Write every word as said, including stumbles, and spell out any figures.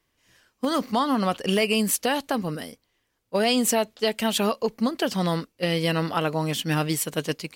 Hon uppmanar honom att lägga in stöten på mig. Och jag inser att jag kanske har uppmuntrat honom eh, genom alla gånger som jag har visat att jag tycker